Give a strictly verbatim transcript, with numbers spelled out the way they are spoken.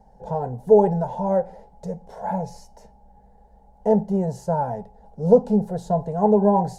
upon, void in the heart, depressed, empty inside, looking for something on the wrong